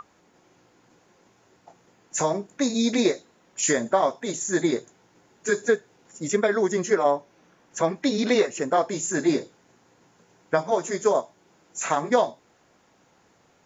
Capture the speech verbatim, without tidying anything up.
从第一列选到第四列，这这已经被录进去了哦。从第一列选到第四列，然后去做常用